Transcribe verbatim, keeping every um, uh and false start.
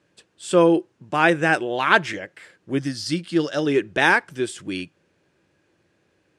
So by that logic, with Ezekiel Elliott back this week,